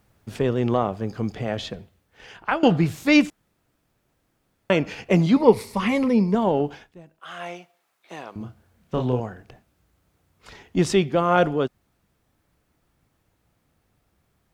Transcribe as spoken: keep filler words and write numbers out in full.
unfailing love and compassion. I will be faithful, and you will finally know that I am the Lord. You see, God was